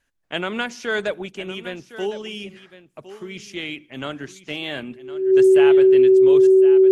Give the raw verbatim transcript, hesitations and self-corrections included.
And I'm not sure that we can even sure fully can even appreciate and understand the Sabbath in its most Sabbath.